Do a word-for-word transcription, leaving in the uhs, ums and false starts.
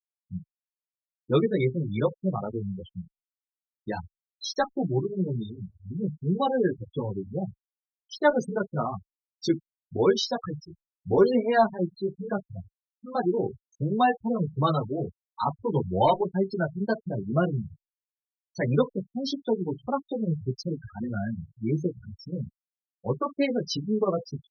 여기서 예수는 이렇게 말하고 있는 것입니다. 야, 시작도 모르는 놈이 무슨 종말을 걱정하거든요. 시작을 생각해라. 즉, 뭘 시작할지, 뭘 해야 할지 생각해라. 한마디로 종말 타령 그만하고 앞으로 뭐하고 살지나 생각해라 이 말입니다. 자, 이렇게 상식적이고 철학적인 대처가 가능한 예수의 가르침은 어떻게 해서 지금과 같이